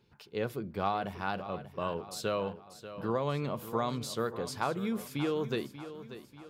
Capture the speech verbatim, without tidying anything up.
If God had a boat. So, growing from Circus, how do you feel that